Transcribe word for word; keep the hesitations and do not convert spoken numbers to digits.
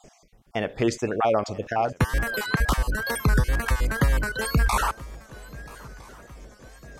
and it pasted it right onto the pad.